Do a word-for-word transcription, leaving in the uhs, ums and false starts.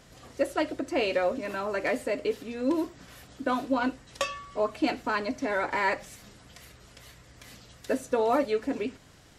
just like a potato, you know, like I said, if you don't want or can't find your taro at the store, you can re